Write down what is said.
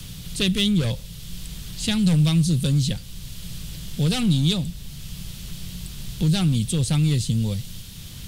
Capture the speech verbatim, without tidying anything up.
这边有相同方式分享，我让你用，不让你做商业行为。